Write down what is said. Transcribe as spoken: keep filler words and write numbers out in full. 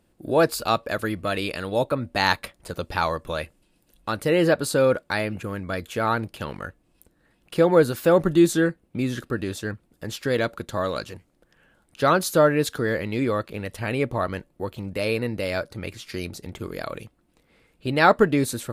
What's up, everybody, and welcome back to the Power Play. On today's episode, I am joined by John Kilmer. Kilmer is a film producer, music producer, and straight-up guitar legend. John started his career in New York in a tiny apartment, working day in and day out to make his dreams into a reality. He now produces for